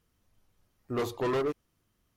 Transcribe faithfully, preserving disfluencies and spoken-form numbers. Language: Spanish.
Los colores